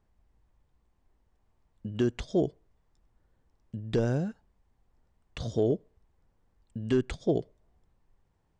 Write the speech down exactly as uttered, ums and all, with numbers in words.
De trop. De trop. De trop.